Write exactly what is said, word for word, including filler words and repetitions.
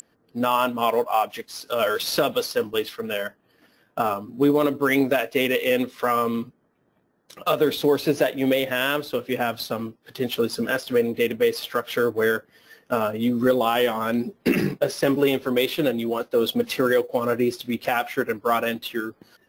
non-modeled objects uh, or sub-assemblies from there. Um, we want to bring that data in from other sources that you may have. So if you have some potentially some estimating database structure where uh, you rely on assembly information and you want those material quantities to be captured and brought into your